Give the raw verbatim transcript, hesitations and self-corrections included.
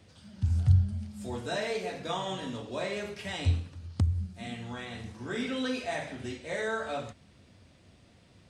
For they have gone in the way of Cain, and ran greedily after the error of